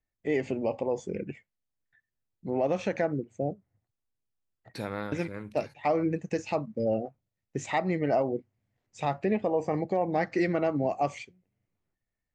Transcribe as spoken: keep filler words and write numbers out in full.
اقفل بقى خلاص يعني. ما بقدرش اكمل، فاهم؟ تمام، لازم ت- فهمتك. تحاول ان انت تسحب تسحبني من الاول. سحبتني خلاص، انا ممكن اقعد معاك ايه، ما انا موقفش.